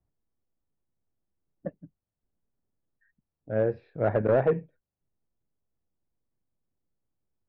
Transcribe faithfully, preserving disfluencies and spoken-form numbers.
ماشي، واحد واحد.